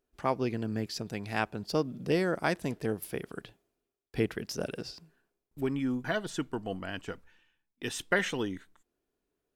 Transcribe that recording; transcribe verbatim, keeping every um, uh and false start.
probably going to make something happen. So they're, I think they're favored. Patriots, that is. When you have a Super Bowl matchup, especially